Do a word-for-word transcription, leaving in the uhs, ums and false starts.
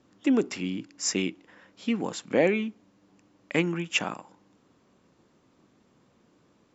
Timothy said he was very angry child